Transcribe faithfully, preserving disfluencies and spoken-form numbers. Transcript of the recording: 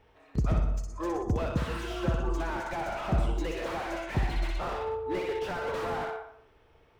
Uh, grew up with the shovel, now I gotta hustle, nigga, like a pack. Uh, nigga try to ride.